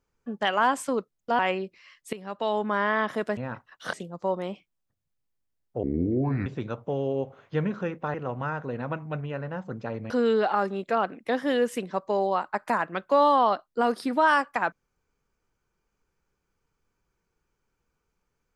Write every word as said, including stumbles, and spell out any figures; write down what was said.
แต่ล่าสุดไปสิงคโปร์มาเคยไปเนี่ยสิงคโปร์ไหมโอ้ยสิงคโปร์ยังไม่เคยไปเรามากเลยนะมันมันมีอะไรน่าสนใจไหมคือเอางี้ก่อนก็คือสิงคโปร์อ่ะอากาศมันก็เราคิดว่าอากาศ